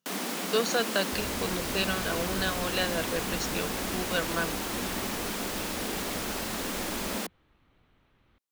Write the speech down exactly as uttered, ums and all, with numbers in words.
Dos ataques condujeron a una ola de represión gubernamental.